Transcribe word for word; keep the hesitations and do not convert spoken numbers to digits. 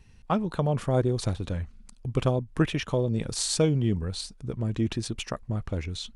I will come on Friday or Saturday, but our British colony are so numerous that my duties obstruct my pleasures.